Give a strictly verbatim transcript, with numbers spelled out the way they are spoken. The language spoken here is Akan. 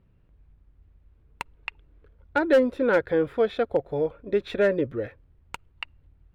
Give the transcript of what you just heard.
Adɛn nti na akanfo hyɛ kɔkɔɔ de kyerɛ ne brɛ?